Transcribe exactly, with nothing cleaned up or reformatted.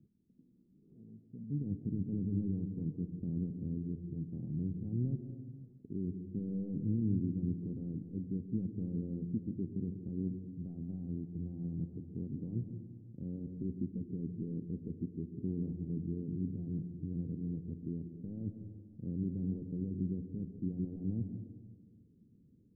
Igen, szerintem ez egy nagyon fontos feladata egyébként a munkámnak, és uh, mindig, amikor egy, egy fiatal kifutókorosztályúvá válik nálam a csoportban, uh, készítek egy összesítést róla, hogy uh, miben milyen eredményeket ért el, uh, miben volt a legügyesebb, kiemeleme,